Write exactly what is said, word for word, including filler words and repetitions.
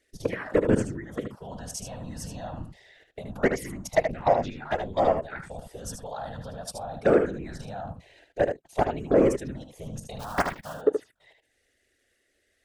Yeah, it was really cool to see a museum embracing technology. I love actual physical items, and that's why I go to the museum. But finding ways to make things interactive